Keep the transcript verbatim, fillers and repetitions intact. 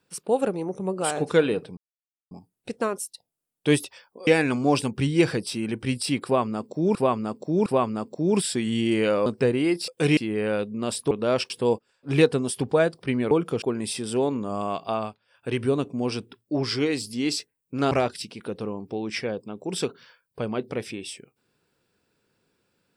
с поваром ему помогает. Сколько лет ему? пятнадцать. То есть реально можно приехать или прийти к вам на курс, к вам на курс, к вам на курс и натереть на стол, да, что лето наступает, к примеру, только школьный сезон, а, а ребенок может уже здесь на практике, которую он получает на курсах, поймать профессию.